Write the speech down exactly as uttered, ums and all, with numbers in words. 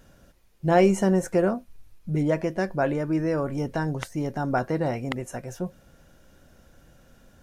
Nahi izanez gero, bilaketak baliabide horietan guztietan batera egin ditzakezu.